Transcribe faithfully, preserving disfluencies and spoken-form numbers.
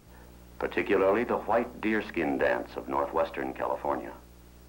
particularly the white deerskin dance of northwestern California.